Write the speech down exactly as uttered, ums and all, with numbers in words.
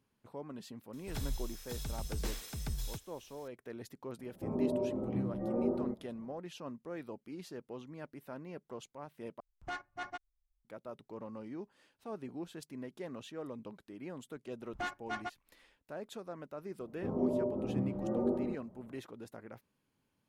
Ερχόμενες συμφωνίες με κορυφαίες τράπεζες. Ωστόσο, ο εκτελεστικός διευθυντής του Συμβουλίου Ακινήτων, Κεν Μόρισον, προειδοποίησε πως μια πιθανή προσπάθεια κατά του κορονοϊού θα οδηγούσε στην εκένωση όλων των κτηρίων στο κέντρο της πόλης. Τα έξοδα μεταδίδονται όχι από τους ενοίκους των κτηρίων που βρίσκονται στα γραφεία